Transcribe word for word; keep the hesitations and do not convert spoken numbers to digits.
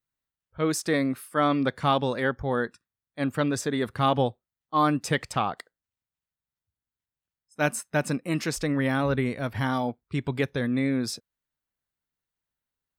posting from the Kabul airport and from the city of Kabul on TikTok. So that's that's an interesting reality of how people get their news.